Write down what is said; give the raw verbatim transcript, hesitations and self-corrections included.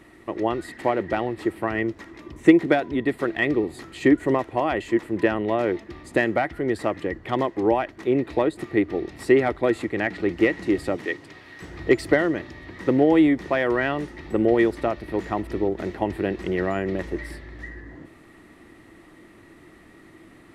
At once, try to balance your frame. Think about your different angles. Shoot from up high, shoot from down low. Stand back from your subject, come up right in close to people. See how close you can actually get to your subject. Experiment. The more you play around, the more you'll start to feel comfortable and confident in your own methods.